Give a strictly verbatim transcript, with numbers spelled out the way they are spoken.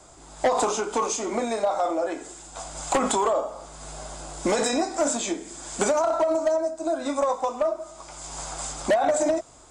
وترشي ترشي من اللي ناخر لري قلت ورا مدينة نسيشي بذن هرب النظام التلر يفرق كلهم لا نسني